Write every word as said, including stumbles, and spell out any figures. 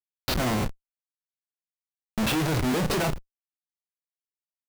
stone. And Jesus lifted up